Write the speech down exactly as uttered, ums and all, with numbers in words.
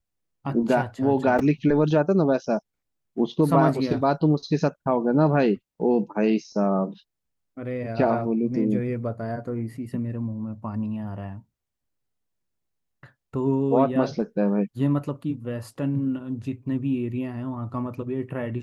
अच्छा गा, अच्छा वो अच्छा। गार्लिक फ्लेवर जो आता है ना वैसा। उसको बा, समझ उसके गया। बाद तुम उसके साथ खाओगे ना भाई, ओ भाई साहब, अरे यार क्या बोलूं आपने तुम्हें। जो ये बताया तो इसी से मेरे मुंह में पानी आ रहा है। तो बहुत यार मस्त लगता है भाई। ये मतलब कि वेस्टर्न जितने भी एरिया हैं वहाँ का मतलब ये